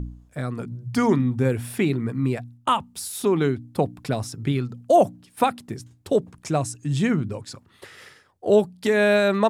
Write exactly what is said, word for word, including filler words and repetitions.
En dunderfilm med absolut toppklassbild och faktiskt toppklassljud också. Och eh, man